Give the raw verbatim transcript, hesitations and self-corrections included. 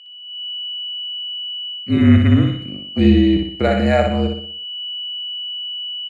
Ujú, y planear, ¿no?